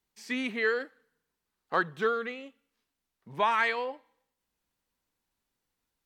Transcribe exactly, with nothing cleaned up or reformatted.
see here are dirty, vile.